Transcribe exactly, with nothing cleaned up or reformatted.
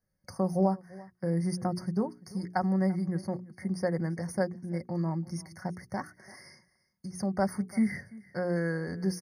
roi euh, Justin Trudeau, qui à mon avis ne sont qu'une seule et même personne, mais on en discutera plus tard. Ils sont pas foutus euh, de